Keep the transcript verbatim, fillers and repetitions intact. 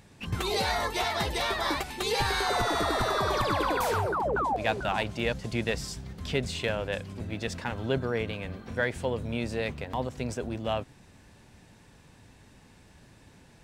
Yo, gamma, gamma, yo! We got the idea to do this kids show that would be just kind of liberating and very full of music and all the things that we love.